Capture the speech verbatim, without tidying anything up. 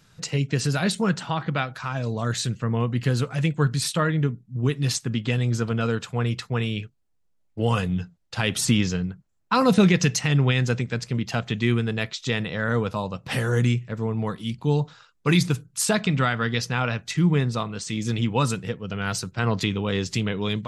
take this is I just want to talk about Kyle Larson for a moment, because I think we're starting to witness the beginnings of another twenty twenty-one type season. I don't know if he'll get to ten wins. I think that's going to be tough to do in the next gen era with all the parity, everyone more equal. But he's the second driver, I guess, now to have two wins on the season. He wasn't hit with a massive penalty the way his teammate William